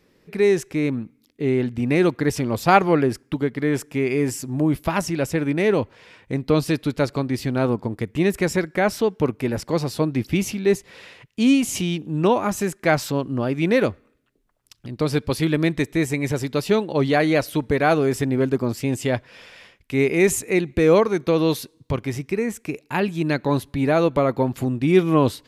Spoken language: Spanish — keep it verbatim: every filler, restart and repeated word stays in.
¿Crees que el dinero crece en los árboles? ¿Tú que crees que es muy fácil hacer dinero? Entonces tú estás condicionado con que tienes que hacer caso porque las cosas son difíciles y si no haces caso no hay dinero. Entonces posiblemente estés en esa situación o ya hayas superado ese nivel de conciencia que es el peor de todos, porque si crees que alguien ha conspirado para confundirnos